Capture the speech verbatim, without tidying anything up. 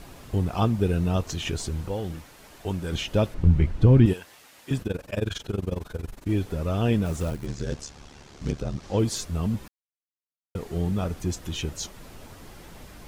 und andere nazische Symbolen. Und der Stadt von Victoria ist der erste, welcher vierte Reihenasa gesetzt, mit einer Ausnahme und artistischer Zukunft.